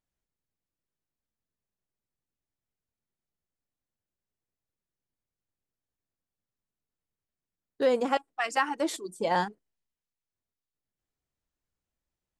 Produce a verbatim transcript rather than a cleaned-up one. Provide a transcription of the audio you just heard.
对，你还晚上还得数钱。